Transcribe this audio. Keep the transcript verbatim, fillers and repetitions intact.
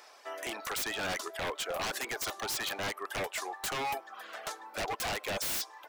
in precision agriculture. I think it's a precision agricultural tool that will take us